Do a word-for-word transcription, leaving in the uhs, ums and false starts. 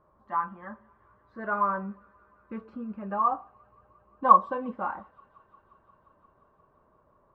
down here. Set on fifteen candela. No, seventy-five.